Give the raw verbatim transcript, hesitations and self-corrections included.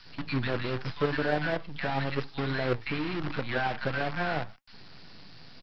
जब एक सोच रहा था कि क्या है स्कूल लाइफ थी, उनका याद कर रहा था।